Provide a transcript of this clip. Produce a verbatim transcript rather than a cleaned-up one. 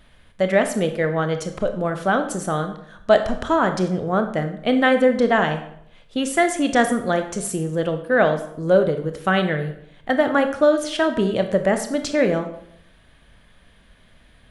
The dressmaker wanted to put more flounces on, but Papa didn't want them, and neither did I. He says he doesn't like to see little girls loaded with finery, and that my clothes shall be of the best material